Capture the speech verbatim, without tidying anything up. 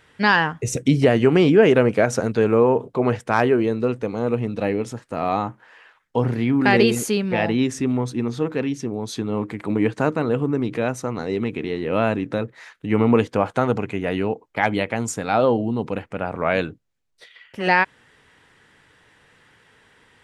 Nada. Esa- y ya yo me iba a ir a mi casa. Entonces luego, como estaba lloviendo, el tema de los in-drivers estaba horrible, Carísimo. carísimos. Y no solo carísimos, sino que como yo estaba tan lejos de mi casa, nadie me quería llevar y tal. Yo me molesté bastante porque ya yo había cancelado uno por esperarlo a él. Claro.